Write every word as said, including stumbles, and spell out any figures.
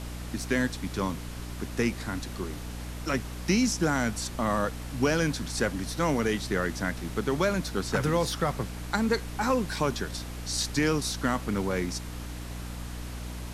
is there to be done, but they can't agree. Like, these lads are well into the seventies. I don't know what age they are exactly, but they're well into their seventies. And they're all scrapping. And they're old codgers, still scrapping away.